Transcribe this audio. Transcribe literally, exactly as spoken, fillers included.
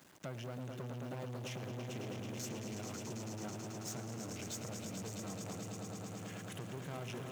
Takže ani tomu najmenšie hnutie myslenia a konania sa nemôže stratiť bez nápadu. Kto dokáže